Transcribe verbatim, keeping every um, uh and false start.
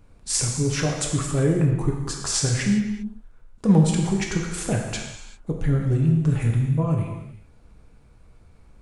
Several shots were fired in quick succession, the most of which took effect, apparently in the head and body.